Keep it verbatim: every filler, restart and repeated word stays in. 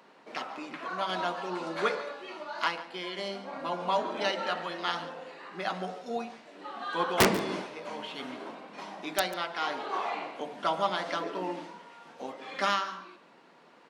tapi na na tolu we ai kere mau mau ia ia mo nga me amo ui ko do e o semi i kai nga kai o ka wanga i ka tolu o ka